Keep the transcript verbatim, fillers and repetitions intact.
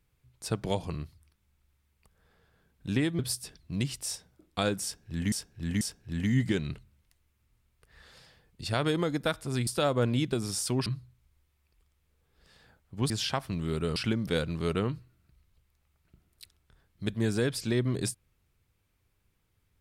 zerbrochen. Leben ist nichts als Lü- Lü- Lügen. Ich habe immer gedacht, dass ich wusste aber nie, dass es so schlimm wusste, ich es schaffen würde, schlimm werden würde. Mit mir selbst leben ist